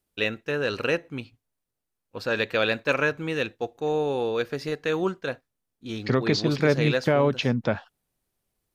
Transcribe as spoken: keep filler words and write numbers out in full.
equivalente del Redmi. O sea, el equivalente Redmi del Poco F siete Ultra. Y, Creo que es el Redmi K ochenta.